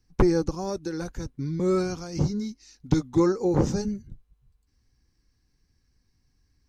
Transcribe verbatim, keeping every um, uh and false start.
Peadra da lakaat meur a hini da goll o fenn ?